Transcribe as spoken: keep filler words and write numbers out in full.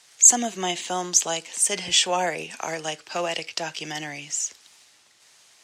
Some of my films like Sid Hishwari are like poetic documentaries.